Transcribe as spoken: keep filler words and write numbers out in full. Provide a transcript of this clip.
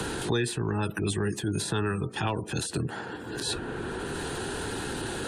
place a rod goes right through the center of the power piston. So